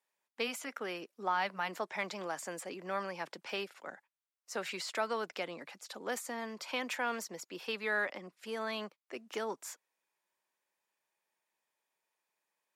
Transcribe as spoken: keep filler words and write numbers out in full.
basically live mindful parenting lessons that you normally have to pay for. So if you struggle with getting your kids to listen, tantrums, misbehavior, and feeling the guilt